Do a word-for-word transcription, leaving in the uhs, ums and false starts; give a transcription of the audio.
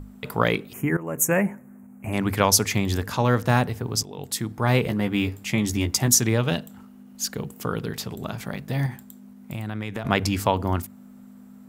like right here, let's say. And we could also change the color of that if it was a little too bright, and maybe change the intensity of it. Let's go further to the left right there. And I made that my default going.